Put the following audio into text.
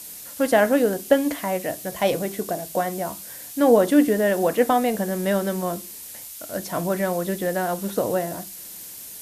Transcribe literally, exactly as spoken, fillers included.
或者假如说有的灯开着，那他也会去把它关掉。那我就觉得我这方面可能没有那么呃强迫症，我就觉得无所谓了。